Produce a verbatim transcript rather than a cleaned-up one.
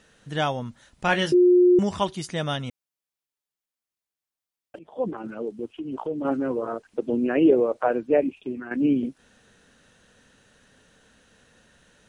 دراوم پارێز و خەڵکی سلێمانی خۆمانەوە بۆچوونی خۆمانەوە بە دڵنیاییەوە پارێزیاری سلێمانی